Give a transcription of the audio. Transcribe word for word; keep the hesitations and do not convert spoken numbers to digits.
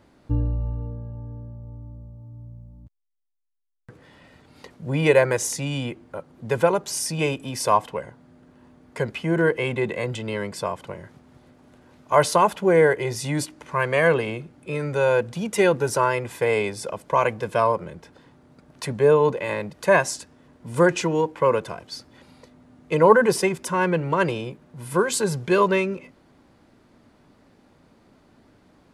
We at M S C uh, develop C A E software, computer-aided engineering software. Our software is used primarily in the detailed design phase of product development to build and test virtual prototypes. In order to save time and money versus building